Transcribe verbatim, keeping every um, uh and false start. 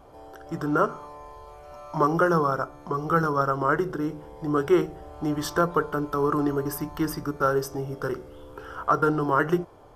ಇದನ್ನು ಮಂಗಳವಾರ ಮಂಗಳವಾರ ಮಾಡಿದರೆ ನಿಮಗೆ ನೀವು ಇಷ್ಟಪಟ್ಟಂಥವರು ನಿಮಗೆ ಸಿಕ್ಕೇ ಸಿಗುತ್ತಾರೆ ಸ್ನೇಹಿತರೆ. ಅದನ್ನು ಮಾಡಲಿಕ್ಕೆ